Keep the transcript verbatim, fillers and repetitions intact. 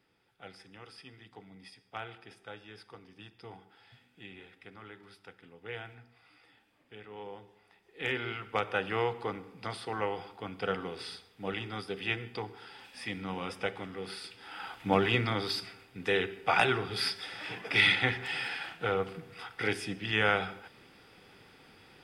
al señor síndico municipal que está allí escondidito y que no le gusta que lo vean, pero él batalló con, no solo contra los molinos de viento, sino hasta con los molinos de palos que uh, recibía